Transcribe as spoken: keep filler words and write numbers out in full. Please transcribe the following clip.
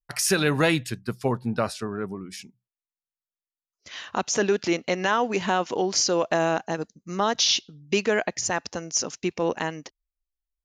accelerated the fourth industrial revolution. Absolutely. And now we have also a, a much bigger acceptance of people and